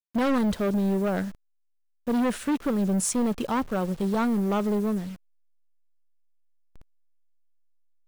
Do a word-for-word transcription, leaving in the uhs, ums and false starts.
No one told me you were, but you have frequently been seen at the opera with a young and lovely woman.